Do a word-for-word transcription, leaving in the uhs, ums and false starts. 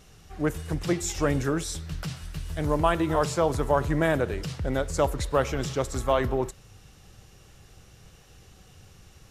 with complete strangers and reminding ourselves of our humanity, and that self-expression is just as valuable